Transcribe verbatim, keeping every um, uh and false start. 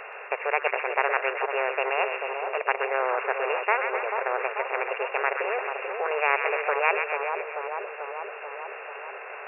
Mesura que presentaron a principios de mes el Partido Socialista, cuyo portavoz es precisamente Cristian Martínez, Unidad Electoral.